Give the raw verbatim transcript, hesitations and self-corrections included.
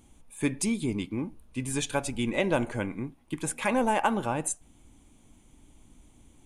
Für diejenigen, die diese Strategien ändern könnten, gibt es keinerlei Anreiz,